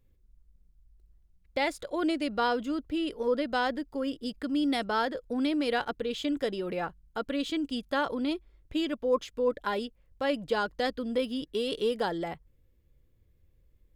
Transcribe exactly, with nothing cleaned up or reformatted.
test होने दे बावजूद फ्ही ओह्दे बाद कोई इक म्हीनै बाद उ'नें मेरा अपरेशन करी ओड़ेआ अपरेशन कीता उ'नें फ्ही रपोर्ट शपोर्ट आई भई जागतै तुं'दे गी एह् एह् गल्ल ऐ